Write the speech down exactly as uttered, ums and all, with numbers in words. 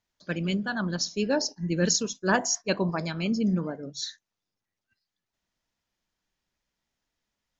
Experimenten amb les figues en diversos plats i acompanyaments innovadors.